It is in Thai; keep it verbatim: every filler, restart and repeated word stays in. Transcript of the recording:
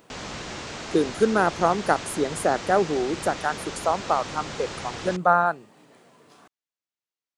ตื่นขึ้นมาพร้อมกับเสียงแสบแก้วหูจากการฝึกซ้อมเป่าทำเป็ดของเพื่อนบ้าน